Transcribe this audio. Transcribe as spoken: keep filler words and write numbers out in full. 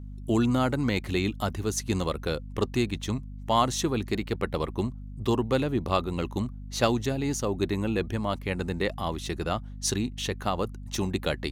ഉൾനാടൻ മേഖലയിൽ അധിവസിക്കുന്നവർക്ക്, പ്രത്യേകിച്ചും പാർശ്വവൽക്കരിക്കപ്പെട്ടവർക്കും ദുർബല വിഭാഗങ്ങൾക്കും ശൗചാലയ സൗകര്യങ്ങൾ ലഭ്യമാക്കേണ്ടതിന്റെ ആവശ്യകത ശ്രീ ഷെഖാവത്ത് ചൂണ്ടിക്കാട്ടി.